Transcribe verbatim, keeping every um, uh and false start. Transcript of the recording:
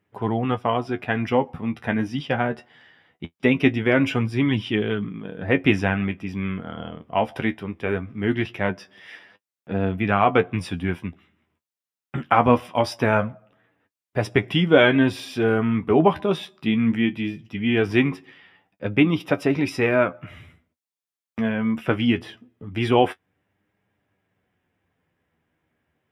Corona-Phase, keinen Job und keine Sicherheit. Ich denke, die werden schon ziemlich, ähm, happy sein mit diesem, äh, Auftritt und der Möglichkeit, äh, wieder arbeiten zu dürfen. Aber f aus der Perspektive eines, ähm, Beobachters, den wir die die wir ja sind, äh, bin ich tatsächlich sehr, ähm, verwirrt, wie so oft